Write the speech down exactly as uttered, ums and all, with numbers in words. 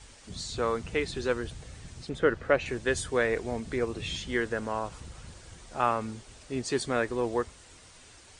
So in case there's ever some sort of pressure this way, it won't be able to shear them off. Um, you can see it's my like a little work